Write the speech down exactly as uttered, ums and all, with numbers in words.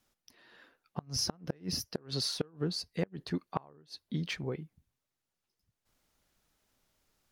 On Sundays there is a service every two hours each way.